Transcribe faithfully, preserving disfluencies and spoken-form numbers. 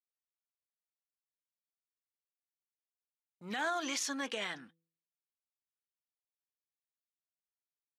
Now listen again.